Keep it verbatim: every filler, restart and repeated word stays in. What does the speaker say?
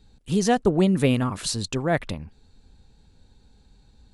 He's at the wind vane offices directing.